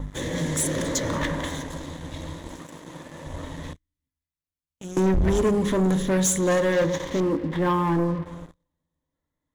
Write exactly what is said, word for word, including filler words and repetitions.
A reading from the first letter of Saint John.